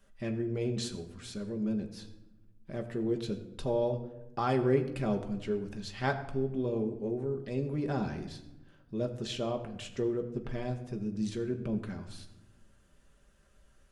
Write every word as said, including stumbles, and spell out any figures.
and remained so for several minutes, after which a tall, irate cowpuncher with his hat pulled low over angry eyes left the shop and strode up the path to the deserted bunkhouse.